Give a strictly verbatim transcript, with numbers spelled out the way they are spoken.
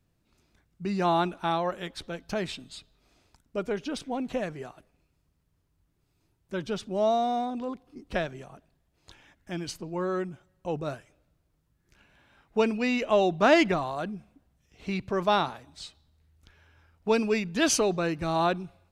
beyond our expectations. But there's just one caveat. There's just one little caveat, and it's the word obey. When we obey God, He provides. When we disobey God,